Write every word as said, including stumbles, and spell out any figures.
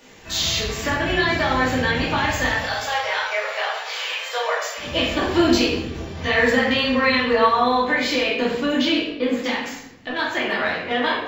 seventy-nine dollars and ninety-five cents, upside down, here we go. It still works. It's the Fuji. There's that name brand we all appreciate, the Fuji Instax. I'm not saying that right, am I?